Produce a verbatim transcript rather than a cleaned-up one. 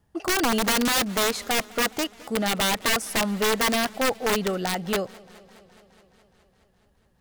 उनको निधनमा देशका प्रत्येक कुनाबाट संवेदनाको ओइरो लाग्यो।